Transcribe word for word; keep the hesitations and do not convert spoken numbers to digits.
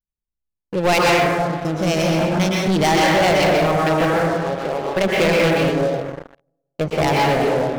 Y bueno, entonces una entidad que prefiero que sea